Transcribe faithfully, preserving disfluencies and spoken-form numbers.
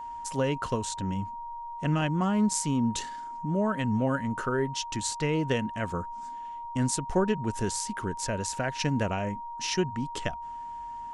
lay close to me, and my mind seemed more and more encouraged to stay than ever, and supported with a secret satisfaction that I should be kept.